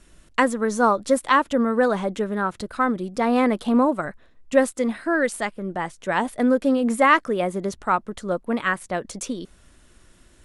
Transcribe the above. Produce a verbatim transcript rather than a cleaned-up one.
As a result, just after Marilla had driven off to Carmody, Diana came over, dressed in her second-best dress and looking exactly as it is proper to look when asked out to tea.